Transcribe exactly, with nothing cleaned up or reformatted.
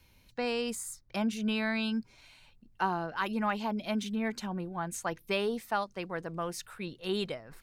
Space, engineering. Uh, I, you know, I had an engineer tell me once, like, they felt they were the most creative